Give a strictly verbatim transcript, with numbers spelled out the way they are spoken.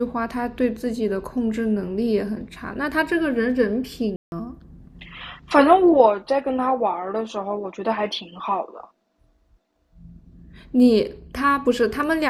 的话，他对自己的控制能力也很差。那他这个人人品呢？反正我在跟他玩的时候，我觉得还挺好的。你他不是他们俩